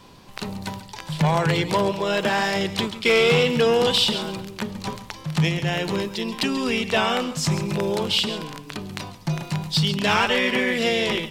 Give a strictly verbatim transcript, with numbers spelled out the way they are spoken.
For a moment I took a notion, then I went into a dancing motion. She nodded her head